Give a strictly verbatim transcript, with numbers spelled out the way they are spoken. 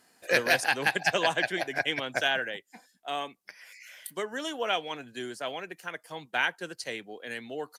the rest of the to live tweet the game on Saturday. Um, but really what I wanted to do is I wanted to kind of come back to the table in a more